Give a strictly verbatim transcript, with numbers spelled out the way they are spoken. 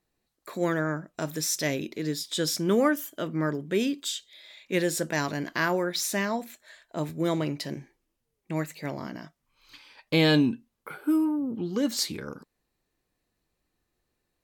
corner of the state. It is just north of Myrtle Beach. It is about an hour south of Wilmington, North Carolina. And who lives here?